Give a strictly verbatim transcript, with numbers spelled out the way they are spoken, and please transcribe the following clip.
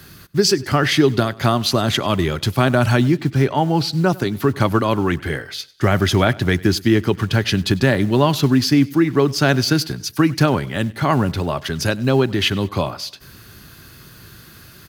Visit carshield.com slash audio to find out how you could pay almost nothing for covered auto repairs. Drivers who activate this vehicle protection today will also receive free roadside assistance, free towing, and car rental options at no additional cost.